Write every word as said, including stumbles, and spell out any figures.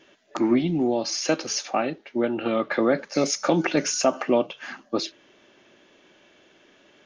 Green was satisfied when her character's complex subplot was